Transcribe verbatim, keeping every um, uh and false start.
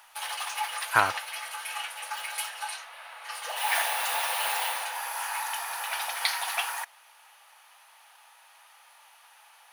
ครับ